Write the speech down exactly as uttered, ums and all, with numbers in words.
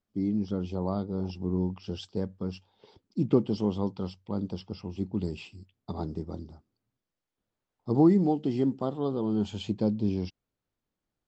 pins, argelagues, brucs, estepes i totes les altres plantes que se'ls hi coneixi, a banda i banda. Avui molta gent parla de la necessitat de gestió